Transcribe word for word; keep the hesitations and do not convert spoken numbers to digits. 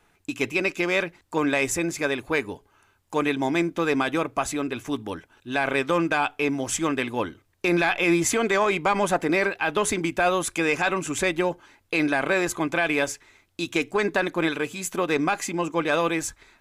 y que tiene que ver con la esencia del juego, con el momento de mayor pasión del fútbol, la redonda emoción del gol. En la edición de hoy vamos a tener a dos invitados que dejaron su sello en las redes contrarias y que cuentan con el registro de máximos goleadores